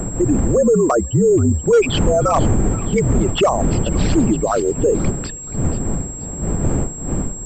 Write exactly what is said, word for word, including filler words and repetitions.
It is women like you who will stand up. Give me a chance and see if I will take it.